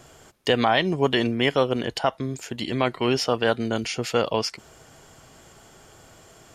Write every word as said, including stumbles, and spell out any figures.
Der Main wurde in mehreren Etappen für die immer größer werdenden Schiffe ausgebaut.